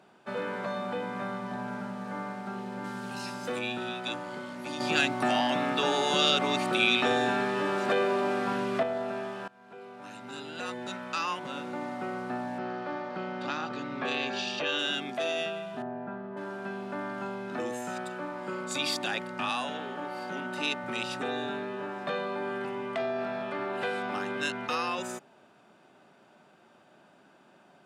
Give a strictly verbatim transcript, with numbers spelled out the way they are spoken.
Flyga via en condor durch die Luft. Meine langen Arme tragen mich im Wind. Luft, sie steigt auf und hebt mich hoch. Meine Auf